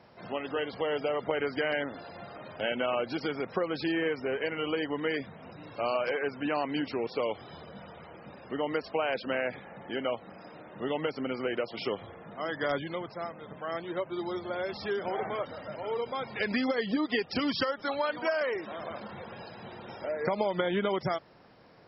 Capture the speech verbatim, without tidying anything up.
One of the greatest players that ever played this game. And uh, just as a privilege he is to enter the league with me, uh, it's beyond mutual. So we're going to miss Flash, man. You know, we're going to miss him in this league, that's for sure. All right, guys, you know what time it is. Brown, you helped us with us last year. Hold him up. Hold him up. And D-Wade, you get two shirts in one day. Come on, man. You know what time